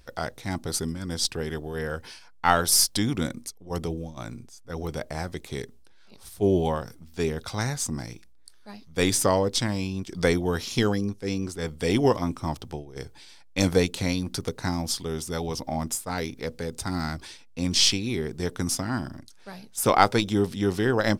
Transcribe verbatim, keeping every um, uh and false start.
a campus administrator where our students were the ones that were the advocate for their classmate. Right. They saw a change. They were hearing things that they were uncomfortable with, and they came to the counselors that was on site at that time and shared their concerns. Right. So I think you're you're very right. And